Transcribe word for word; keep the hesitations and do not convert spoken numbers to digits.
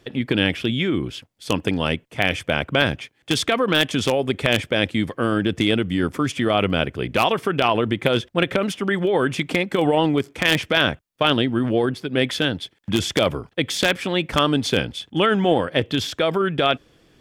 you can actually use, something like Cashback Match. Discover matches all the cash back you've earned at the end of your first year automatically, dollar for dollar, because when it comes to rewards, you can't go wrong with cash back. Finally, rewards that make sense. Discover. Exceptionally common sense. Learn more at discover dot com.